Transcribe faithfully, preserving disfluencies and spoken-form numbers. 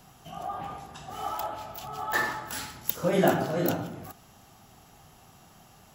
可以了，可以了。